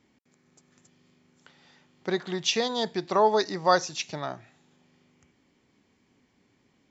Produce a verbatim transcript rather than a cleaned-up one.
приключения петрова и васечкина